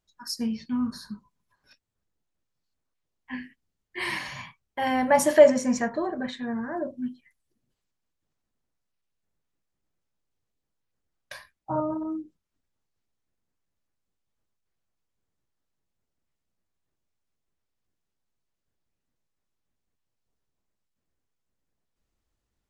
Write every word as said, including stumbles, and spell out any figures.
Vocês, nossa. É, mas você fez licenciatura, bacharelado? Como é que é? Ah,